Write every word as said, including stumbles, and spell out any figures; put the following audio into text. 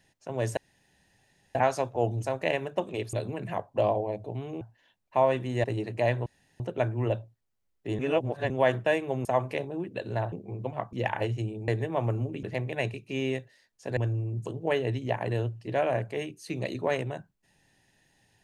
Xong rồi sao sau cùng xong cái em mới tốt nghiệp xưởng mình học đồ rồi cũng thôi bây giờ tại vì thực ra em cũng thích làm du lịch. Thì cái lúc một liên quan tới ngôn xong cái em mới quyết định là mình cũng học dạy thì thì nếu mà mình muốn đi thêm cái này cái kia, sau này mình vẫn quay lại đi dạy được, thì đó là cái suy nghĩ của em á.